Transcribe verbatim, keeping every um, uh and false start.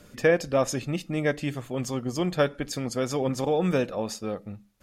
Mobilität darf sich nicht negativ auf unsere Gesundheit bzw. unsere Umwelt auswirken.